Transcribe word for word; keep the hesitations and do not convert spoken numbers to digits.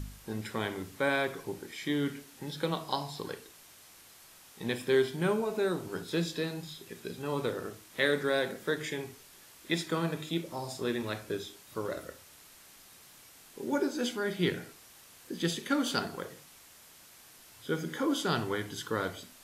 then try and move back, overshoot, and it's going to oscillate. And if there's no other resistance, if there's no other air drag or friction, it's going to keep oscillating like this forever. But what is this right here? It's just a cosine wave. So if the cosine wave describes